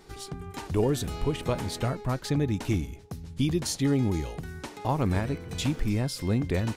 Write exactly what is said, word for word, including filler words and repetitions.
doors and push-button start proximity key, heated steering wheel, automatic G P S linked and